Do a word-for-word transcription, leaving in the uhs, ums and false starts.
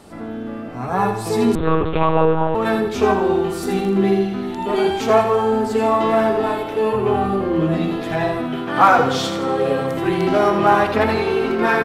I've seen your sorrow and trouble, seen me, but it travels your way like a rolling can. I'll show you freedom like any man.